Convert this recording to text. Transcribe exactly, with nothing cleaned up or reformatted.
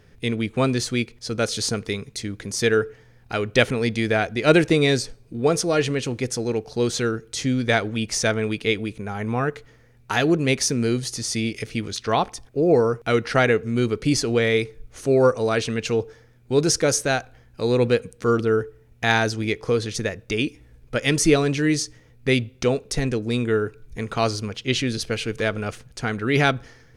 in week one this week. So that's just something to consider. I would definitely do that. The other thing is, once Elijah Mitchell gets a little closer to that week seven, week eight, week nine mark, I would make some moves to see if he was dropped, or I would try to move a piece away for Elijah Mitchell. We'll discuss that a little bit further as we get closer to that date. But M C L injuries, they don't tend to linger and cause as much issues, especially if they have enough time to rehab.